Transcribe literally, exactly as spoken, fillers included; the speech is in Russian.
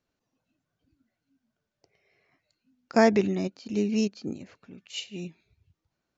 кабельное телевидение включи